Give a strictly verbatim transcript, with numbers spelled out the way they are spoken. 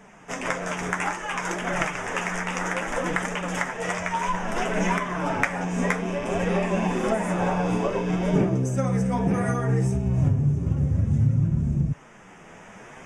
The song is called Priorities.